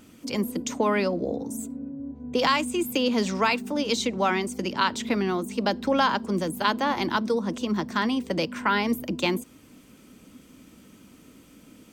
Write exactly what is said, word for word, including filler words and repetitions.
in senatorial walls. The I C C has rightfully issued warrants for the arch-criminals Hibatullah Akhundzada and Abdul Hakim Haqqani for their crimes against